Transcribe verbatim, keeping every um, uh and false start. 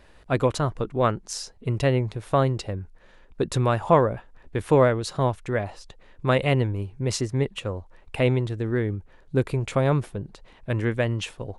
I got up at once, intending to find him, but to my horror, before I was half dressed, my enemy, Missus Mitchell, came into the room, looking triumphant and revengeful.